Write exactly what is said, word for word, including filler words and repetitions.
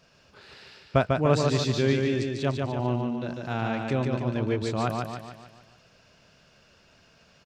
But, but what I suggest you do is jump on, uh, get on, on their website.